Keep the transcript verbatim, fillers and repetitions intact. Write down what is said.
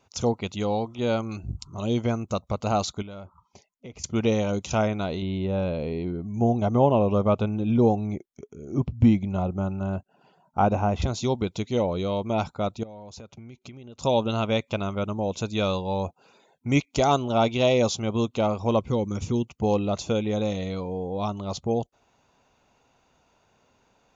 tråkigt. Jag, man har ju väntat på att det här skulle explodera Ukraina i, i många månader. Det har varit en lång uppbyggnad, men äh, det här känns jobbigt tycker jag. Jag märker att jag har sett mycket mindre trav den här veckan än vad jag normalt sett gör, och mycket andra grejer som jag brukar hålla på med, fotboll, att följa det och andra sport.